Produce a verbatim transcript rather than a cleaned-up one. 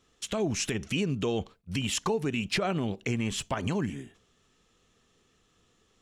Está usted viendo Discovery Channel en español.